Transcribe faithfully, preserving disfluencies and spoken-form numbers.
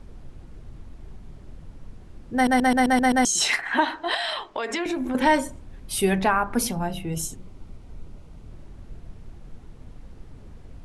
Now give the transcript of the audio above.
那那那那那那那我就是不太学渣，不喜欢学习。